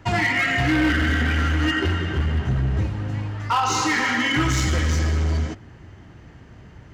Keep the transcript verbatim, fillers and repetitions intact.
I'll see you, Stacy.